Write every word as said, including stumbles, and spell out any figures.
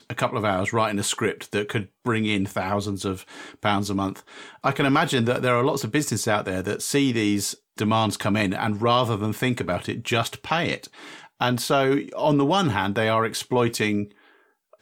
a couple of hours writing a script that could bring in thousands of pounds a month. I can imagine that there are lots of businesses out there that see these demands come in and rather than think about it, just pay it. And so on the one hand, they are exploiting